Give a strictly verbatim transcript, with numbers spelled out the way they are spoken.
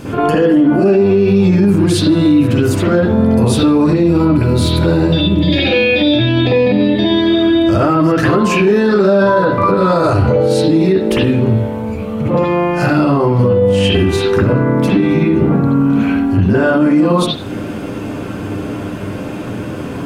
Anyway, you've received a threat, or so he understands. I'm a country lad, but I see it too. How much it's got to you, and now you're